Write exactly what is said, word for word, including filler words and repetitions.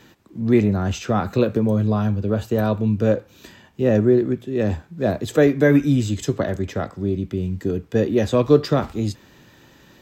Really nice track, a little bit more in line with the rest of the album, but yeah, really, yeah, yeah. It's very, very easy. You can talk about every track really being good, but yeah. So our good track is